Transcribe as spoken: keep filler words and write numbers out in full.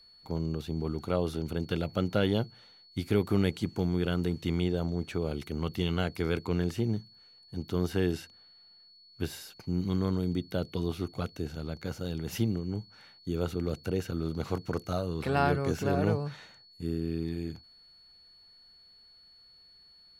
con los involucrados enfrente de la pantalla, y creo que un equipo muy grande intimida mucho al que no tiene nada que ver con el cine. Entonces, pues uno no invita a todos sus cuates a la casa del vecino, ¿no? Lleva solo a tres, a los mejor portados. Claro, lo que sea, claro. ¿no? Eh,